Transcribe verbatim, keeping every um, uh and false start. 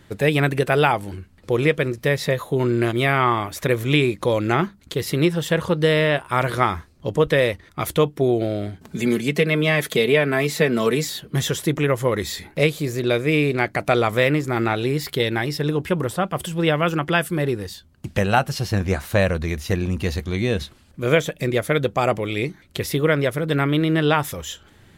για να την καταλάβουν. Πολλοί επενδυτές έχουν μια στρεβλή εικόνα και συνήθως έρχονται αργά. Οπότε αυτό που δημιουργείται είναι μια ευκαιρία να είσαι νωρίς με σωστή πληροφόρηση. Έχεις δηλαδή να καταλαβαίνεις, να αναλύεις και να είσαι λίγο πιο μπροστά από αυτούς που διαβάζουν απλά εφημερίδες. Οι πελάτες σας ενδιαφέρονται για τις ελληνικές εκλογές? Βεβαίως ενδιαφέρονται πάρα πολύ και σίγουρα ενδιαφέρονται να μην είναι λάθος.